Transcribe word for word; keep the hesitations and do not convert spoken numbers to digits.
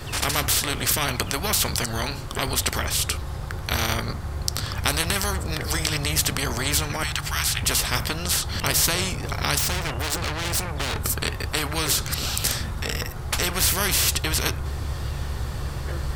I'm absolutely fine, but there was something wrong. I was depressed. Um, and there never really needs to be a reason why you're depressed, it just happens. I say I say there wasn't a reason, but it, it was, it, it was very, it was a,